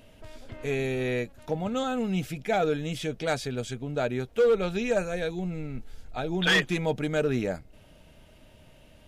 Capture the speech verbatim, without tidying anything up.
Eh, como no han unificado el inicio de clase en los secundarios, todos los días hay algún algún sí. último primer día.